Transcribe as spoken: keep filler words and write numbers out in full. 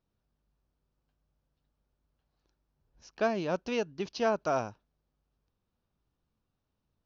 sky ответ девчата